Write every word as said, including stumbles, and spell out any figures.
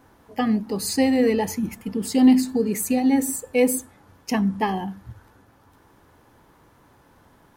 Por tanto, sede de las instituciones judiciales es Chantada.